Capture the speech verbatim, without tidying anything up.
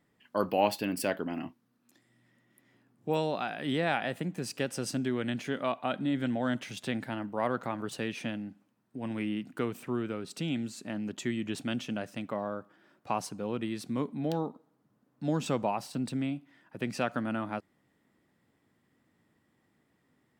are Boston and Sacramento. Well, uh, yeah, I think this gets us into an, inter- uh, an even more interesting kind of broader conversation when we go through those teams. And the two you just mentioned, I think, are possibilities. Mo- more, more so Boston to me. I think Sacramento has